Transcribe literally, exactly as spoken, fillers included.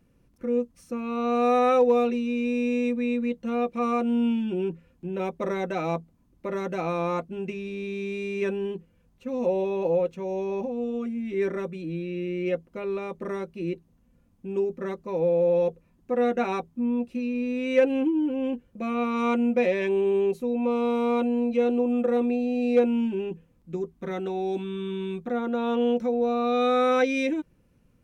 พฤกษาวลีวิวิธภัณฑ์นับประดับประดาษเดียนโชโชยระเบียบกลประกิจนุประกอบประดับเขียนบานแบ่งสุมานยนุนระเมียนดุจประนมประนังถวาย